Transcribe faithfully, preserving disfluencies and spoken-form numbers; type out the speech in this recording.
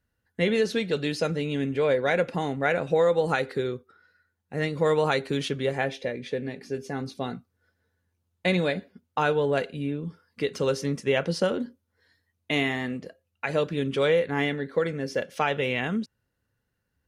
Maybe this week you'll do something you enjoy. Write a poem. Write a horrible haiku. I think horrible haiku should be a hashtag, shouldn't it? Because it sounds fun. Anyway, I will let you get to listening to the episode. And I hope you enjoy it. And I am recording this at five a.m.